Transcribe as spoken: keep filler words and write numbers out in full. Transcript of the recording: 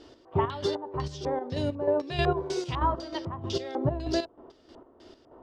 Cows in the pasture, moo, moo, moo. Cows in the pasture, moo, moo.